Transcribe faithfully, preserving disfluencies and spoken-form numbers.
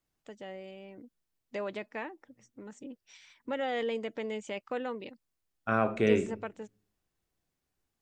allá de, de Boyacá, creo que es como así. Bueno, de la independencia de Colombia. Ah, ok. Entonces esa parte